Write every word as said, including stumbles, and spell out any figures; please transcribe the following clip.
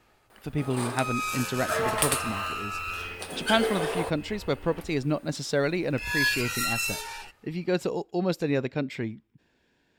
For people who haven't interacted with the property market is Japan's one of the few countries where property is not necessarily an appreciating asset. If you go to al- almost any other country,